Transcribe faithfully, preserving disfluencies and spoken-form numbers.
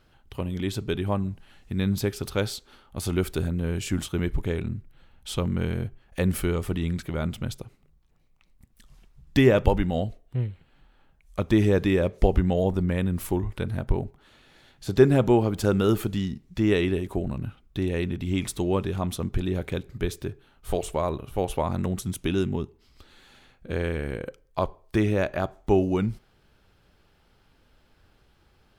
dronning Elisabeth i hånden i nitten seksogtres, og så løftede han øh, Jules Rimet-pokalen som øh, anfører for de engelske verdensmester. Det er Bobby Moore. Mm. Og det her, det er Bobby Moore, The Man in Full, den her bog. Så den her bog har vi taget med, fordi det er et af ikonerne. Det er en af de helt store. Det er ham, som Pelé har kaldt den bedste forsvar, forsvar han nogensinde spillede imod. Øh, og det her er bogen.